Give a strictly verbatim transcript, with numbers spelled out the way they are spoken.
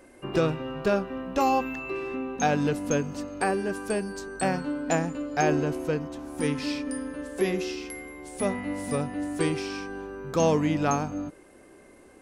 D, d, dog. Elephant, elephant, e, e, elephant. Fish, fish, f, f, fish. Gorilla.